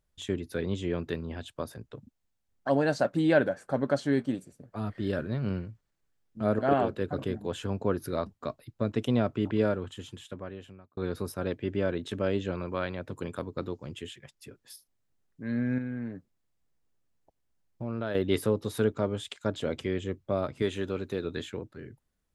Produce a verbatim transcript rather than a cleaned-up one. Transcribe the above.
収率は にじゅうよんてんにはちパーセント。あ、思い出した。ピーアール です。株価収益率ですね。あ、ピーアール ね。うん。アールオー が低下傾向、資本効率が悪化。一般的には ピービーアール を中心としたバリエーションの悪化が予想され、ピービーアールいち 倍以上の場合には特に株価動向に注視が必要です。うーん。本来理想とする株式価値は きゅうじゅうパーセント、きゅうじゅうドル程度でしょうという。